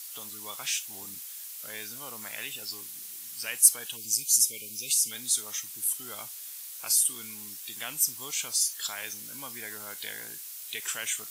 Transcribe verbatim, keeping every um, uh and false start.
dann so überrascht wurden. Weil, sind wir doch mal ehrlich, also seit zweitausendsiebzehn, zweitausendsechzehn, wenn nicht sogar schon viel früher, hast du in den ganzen Wirtschaftskreisen immer wieder gehört, der, der Crash wird